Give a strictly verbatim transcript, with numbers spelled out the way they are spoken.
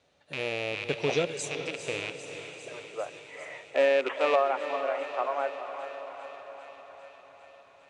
به کجا رسید؟ بسم الله الرحمن الرحیم. سلام از